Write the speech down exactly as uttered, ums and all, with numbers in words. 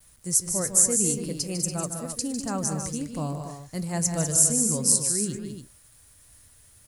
This port city contains about fifteen thousand people and has but a single street.